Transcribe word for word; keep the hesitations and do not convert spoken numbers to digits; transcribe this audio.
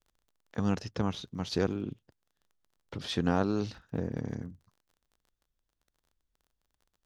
es un artista mar- marcial profesional. eh,